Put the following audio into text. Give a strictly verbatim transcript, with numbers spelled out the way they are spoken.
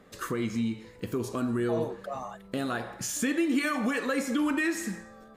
crazy. It feels unreal. Oh God. And like sitting here with Lacey doing this,